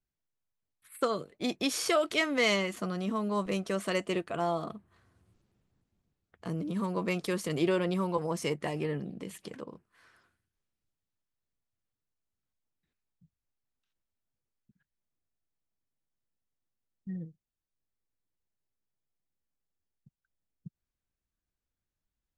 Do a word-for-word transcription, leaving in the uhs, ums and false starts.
そう、い、一生懸命その日本語を勉強されてるから、あの日本語勉強してるんで、いろいろ日本語も教えてあげるんですけど、うん。